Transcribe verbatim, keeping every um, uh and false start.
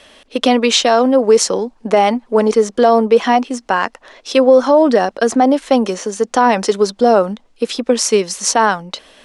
He can be shown a whistle, then, when it is blown behind his back, he will hold up as many fingers as the times it was blown, if he perceives the sound.